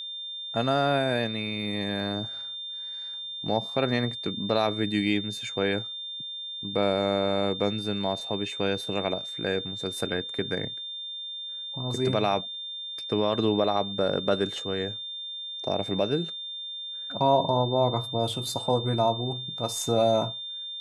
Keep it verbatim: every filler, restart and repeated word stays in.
انا يعني مؤخرا يعني كنت بلعب فيديو جيمز شويه. ب... بنزل مع اصحابي شويه، اتفرج على افلام مسلسلات كده يعني. كنت عظيم. بلعب كنت برضه بلعب بادل شويه. تعرف البادل؟ اه اه بعرف بشوف صحابي بيلعبوه بس